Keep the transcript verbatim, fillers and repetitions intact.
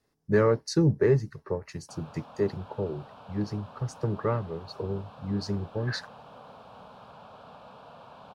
There are two basic approaches to dictating code: using custom grammars or using VoiceCode.